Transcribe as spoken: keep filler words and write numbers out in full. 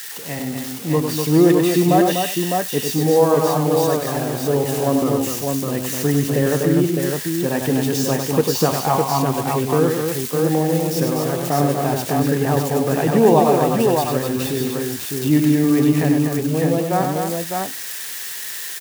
and look through it too much. Too much. It's more almost like a little form of form like free therapy, therapy that I can just like put stuff out onto the paper in the morning. So I found that that's been pretty helpful. But I do a lot of I do a lot of writing too. Do you do any kind of thing like that?